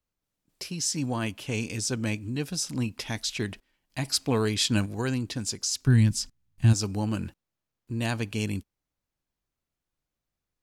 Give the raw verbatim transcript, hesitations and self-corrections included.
T C Y K is a magnificently textured exploration of Worthington's experience as a woman navigating